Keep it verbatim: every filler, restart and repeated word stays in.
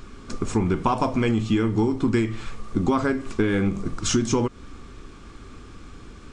From the pop-up menu here, go to the, go ahead and switch over